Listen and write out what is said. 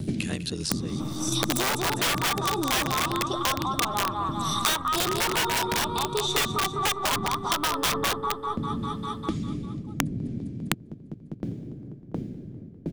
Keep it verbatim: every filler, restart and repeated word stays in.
came to the sea.